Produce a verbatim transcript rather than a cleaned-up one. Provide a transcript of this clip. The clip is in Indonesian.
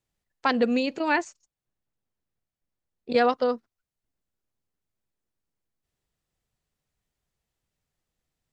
Pandemi itu, Mas. Iya, waktu